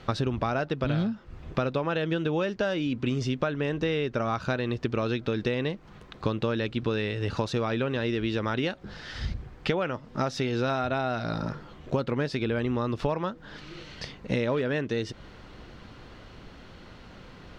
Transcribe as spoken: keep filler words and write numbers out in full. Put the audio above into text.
hacer un parate para, uh-huh. para tomar el avión de vuelta y principalmente trabajar en este proyecto del T N con todo el equipo de, de José Bailón ahí de Villa María, que bueno, hace ya hará cuatro meses que le venimos dando forma. Eh, obviamente es